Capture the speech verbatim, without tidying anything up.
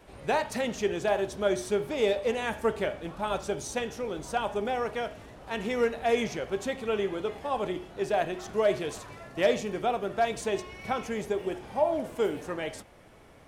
That tension is at its most severe in Africa, in parts of Central and South America, and here in Asia, particularly where the poverty is at its greatest. The Asian Development Bank says countries that withhold food from exports